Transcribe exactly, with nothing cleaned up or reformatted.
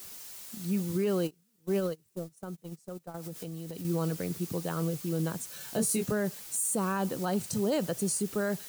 you really, really feel something so dark within you that you want to bring people down with you. And that's a super sad life to live. That's a super